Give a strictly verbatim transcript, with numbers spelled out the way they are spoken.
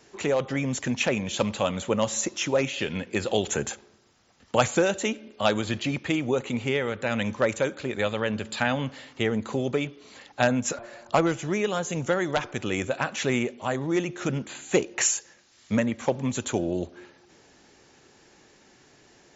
Our dreams can change sometimes when our situation is altered. By thirty, I was a G P working here down in Great Oakley at the other end of town, here in Corby. And I was realising very rapidly that actually I really couldn't fix many problems at all